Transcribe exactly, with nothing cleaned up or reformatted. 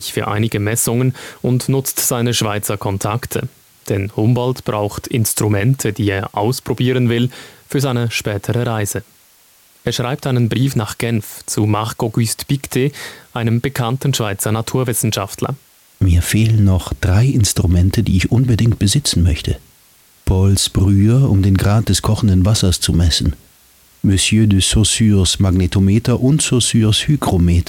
für einige Messungen und nutzt seine Schweizer Kontakte. Denn Humboldt braucht Instrumente, die er ausprobieren will, für seine spätere Reise. Er schreibt einen Brief nach Genf zu Marc-Auguste Pictet, einem bekannten Schweizer Naturwissenschaftler. Mir fehlen noch drei Instrumente, die ich unbedingt besitzen möchte. Pauls Brüher, um den Grad des kochenden Wassers zu messen. Monsieur de Saussures Magnetometer und Saussures Hygrometer.